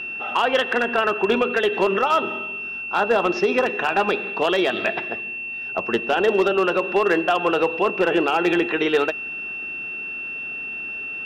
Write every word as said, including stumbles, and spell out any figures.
ஆயிரக்கணக்கான குடிமக்களை கொன்றால் அது அவன் செய்கிற கடமை, கொலை அல்ல. அப்படித்தானே முதல் உலகப் போர், இரண்டாம் உலகப் போர், பிறகு நாடுகளுக்கு இடையில்